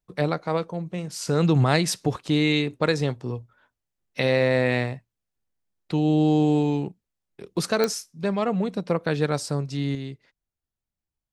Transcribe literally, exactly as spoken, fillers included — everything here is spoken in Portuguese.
ela acaba compensando mais porque, por exemplo, é, tu, os caras demoram muito a trocar geração de